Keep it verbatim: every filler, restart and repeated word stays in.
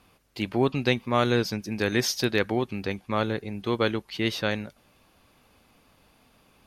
Die Bodendenkmale sind in der Liste der Bodendenkmale in Doberlug-Kirchhain